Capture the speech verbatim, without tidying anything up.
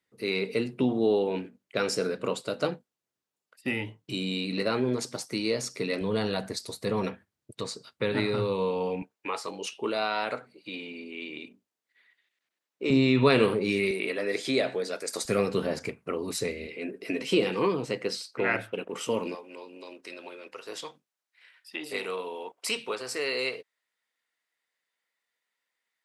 Eh, él tuvo cáncer de próstata Sí, y le dan unas pastillas que le anulan la testosterona. Entonces ha ajá, perdido masa muscular y, y bueno, y la energía, pues la testosterona tú sabes que produce en- energía, ¿no? O sea que es como un claro. precursor, no, no, no entiendo muy bien el proceso. Sí, sí. Pero sí, pues ese